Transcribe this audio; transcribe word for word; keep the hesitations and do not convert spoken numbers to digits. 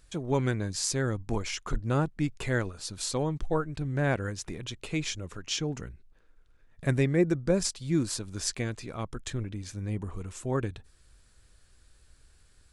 A woman as Sarah Bush could not be careless of so important a matter as the education of her children, and they made the best use of the scanty opportunities the neighborhood afforded.